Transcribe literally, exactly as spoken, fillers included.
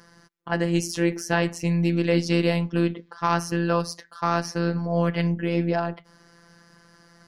Other historic sites in the village area include Castle Lost, Castle Moat and Graveyard.